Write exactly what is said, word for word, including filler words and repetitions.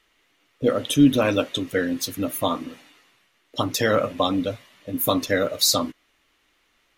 There are two dialectal variants of Nafaanra: Pantera of Banda and Fantera of Samba.